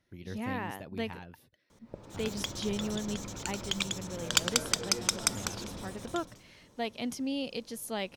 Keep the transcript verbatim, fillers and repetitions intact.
reader yeah, things that we like, have. They just genuinely, I didn't even really notice it. Like, it's just part of the book. Like, and to me, it just like,